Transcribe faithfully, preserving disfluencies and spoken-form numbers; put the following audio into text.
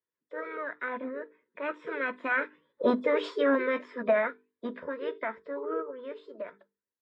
Tomoharu Katsunaka et Toshio Matsuda, et produit par Toru Yoshida.